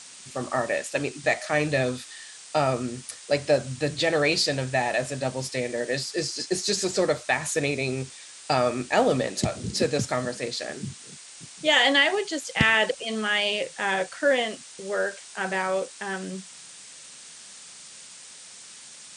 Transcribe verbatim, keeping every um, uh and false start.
from artists. I mean, that kind of um, like the the generation of that as a double standard is is it's just a sort of fascinating um, element to, to this conversation. Yeah, and I would just add in my uh, current work about um,